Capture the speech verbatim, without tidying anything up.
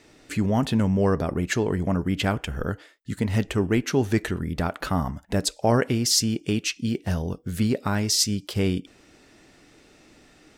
If you want to know more about Rachel or you want to reach out to her, you can head to rachel vickery dot com. That's R A C H E L V I C K E.